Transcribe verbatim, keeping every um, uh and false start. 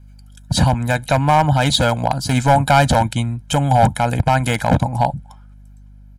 尋日咁啱喺上環四方街撞見中學隔離班嘅舊同學